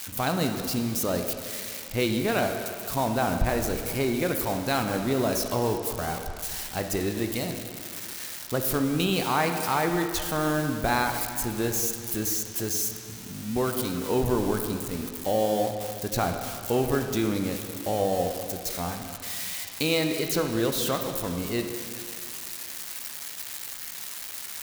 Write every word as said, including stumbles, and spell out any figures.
Finally, the team's like, hey, you gotta calm down. And Patty's like, hey, you gotta calm down. And I realized, oh crap, I did it again. Like for me, I I returned back to this this this working, overworking thing all the time, overdoing it all the time, and it's a real struggle for me. It